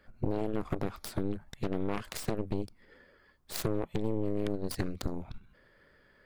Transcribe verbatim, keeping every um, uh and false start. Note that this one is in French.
Neil Robertson et Mark Selby sont éliminés au deuxième tour.